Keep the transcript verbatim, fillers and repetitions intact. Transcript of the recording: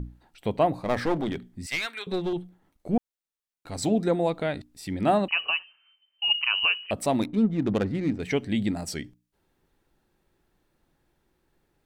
что там хорошо будет. Землю дадут, кур, козу для молока, семена от самой Индии до Бразилии за счет Лиги наций.